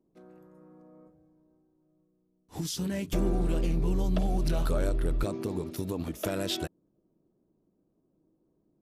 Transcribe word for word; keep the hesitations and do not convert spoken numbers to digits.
Huszonegy óra, én bolond módra. Kajakra kattogok, tudom, hogy felesleg.